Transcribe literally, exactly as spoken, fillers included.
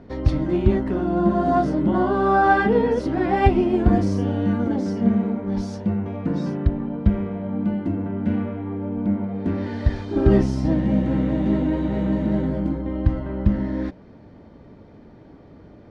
To the echoes of martyrs pray, listen, listen, listen, listen. Listen.